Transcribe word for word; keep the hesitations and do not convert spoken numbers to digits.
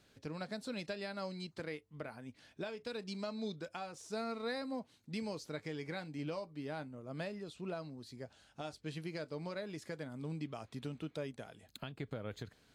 Una canzone italiana ogni tre brani. La vittoria di Mahmood a Sanremo dimostra che le grandi lobby hanno la meglio sulla musica, ha specificato Morelli, scatenando un dibattito in tutta Italia. Anche per cercare